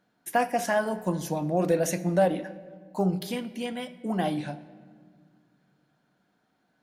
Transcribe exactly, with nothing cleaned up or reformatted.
Está casado con su amor de la secundaria, con quien tiene una hija.